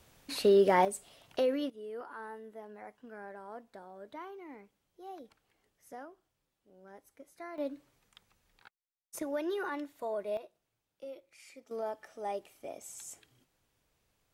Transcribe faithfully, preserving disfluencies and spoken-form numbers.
Show you guys a review on the American Girl doll doll diner. Yay! So let's get started. So when you unfold it, it should look like this.